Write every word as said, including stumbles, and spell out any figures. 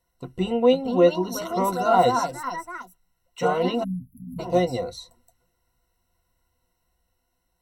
The penguin whistles across the ice, joining companions.